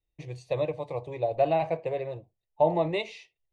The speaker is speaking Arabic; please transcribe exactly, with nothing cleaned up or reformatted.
مش بتستمر فتره طويله، ده اللي انا خدت بالي منه. هم مش